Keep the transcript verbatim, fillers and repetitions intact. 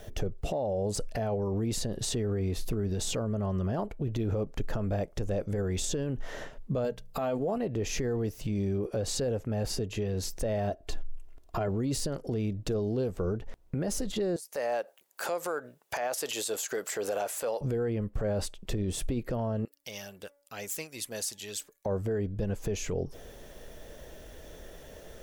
to pause our recent series through the Sermon on the Mount. We do hope to come back to that very soon, but I wanted to share with you a set of messages that I recently delivered, messages that covered passages of Scripture that I felt very impressed to speak on, and I think these messages are very beneficial.